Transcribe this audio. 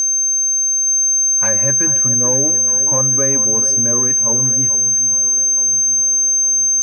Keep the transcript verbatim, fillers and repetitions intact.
I happen to know Conway was married only three months.